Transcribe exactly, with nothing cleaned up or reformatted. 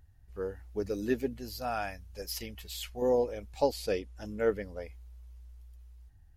with a livid design that seemed to swirl and pulsate unnervingly.